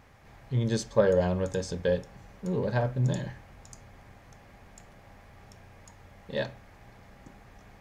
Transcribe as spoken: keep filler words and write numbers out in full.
You can just play around with this a bit. Ooh, what happened there? Yeah.